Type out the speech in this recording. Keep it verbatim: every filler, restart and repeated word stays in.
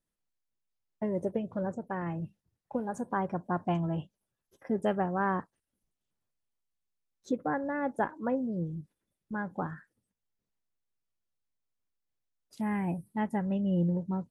เออจะเป็นคนละสไตล์คนละสไตล์กับปาแปงเลยคือจะแบบว่าคิดว่าน่าจะไม่มีมากกว่าใช่น่าจะไม่มีลูกมาก